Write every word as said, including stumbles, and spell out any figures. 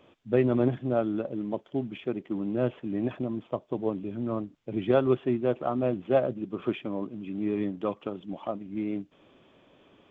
بينما نحن المطلوب بالشركة والناس اللي نحن بنستقطبهم اللي هن رجال وسيدات الأعمال زائد البروفيشنال انجينيرين، دكتورز، محاميين،